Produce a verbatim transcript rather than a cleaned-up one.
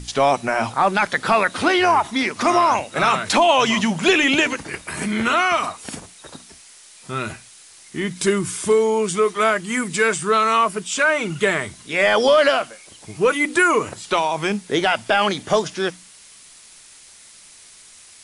Start now. I'll knock the color clean off you. Come on. And I'll tar you, you lily-livered... Enough! Huh. You two fools look like you've just run off a chain gang. Yeah, what of it? What are you doing? Starving. They got bounty posters.